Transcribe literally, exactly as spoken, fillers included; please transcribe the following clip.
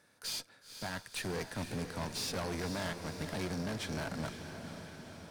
back to a company called Sell Your Mac. I think I even mentioned that in that